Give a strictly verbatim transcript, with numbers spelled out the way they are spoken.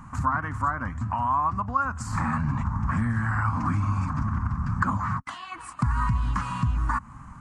Friday, Friday on the Blitz. And here we go. It's Friday.